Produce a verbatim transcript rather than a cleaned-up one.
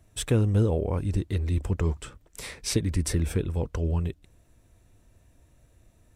skal med over i det endelige produkt, selv i de tilfælde, hvor druerne